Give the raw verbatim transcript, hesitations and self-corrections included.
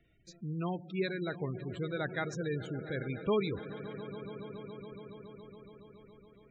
no quieren la construcción de la cárcel en su territorio.